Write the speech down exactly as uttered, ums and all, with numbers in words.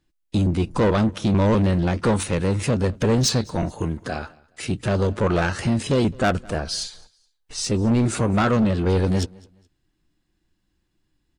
indicó Ban Ki-moon en la conferencia de prensa conjunta, citado por la agencia y Tartas, según informaron el viernes.